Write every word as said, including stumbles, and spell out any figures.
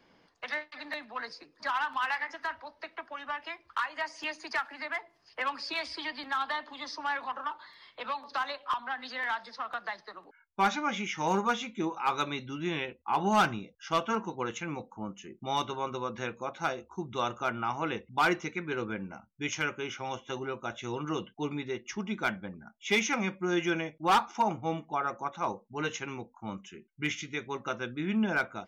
এটা কিন্তু আমি বলেছি, যারা মারা গেছে তার প্রত্যেকটা পরিবারকে আইদার সিএসসি চাকরি দেবে, এবং সিএসসি যদি না দেয় পুজোর সময়ের ঘটনা, এবং তাহলে আমরা নিজেরা রাজ্য সরকার দায়িত্ব নেব। পাশাপাশি শহরবাসীকেও আগামী দুদিনের আবহাওয়া নিয়ে সতর্ক করেছেন মুখ্যমন্ত্রী। মমতা বন্দ্যোপাধ্যায়ের কথায় খুব দরকার না হলে বাড়ি থেকে বেরোবেন না, বেসরকারি সংস্থাগুলোর কাছে অনুরোধ কর্মীদের ছুটি কাটবেন না, সেই সঙ্গে প্রয়োজনে ওয়ার্ক ফ্রম হোম করার কথাও বলেছেন মুখ্যমন্ত্রী। বৃষ্টিতে কলকাতার বিভিন্ন এলাকা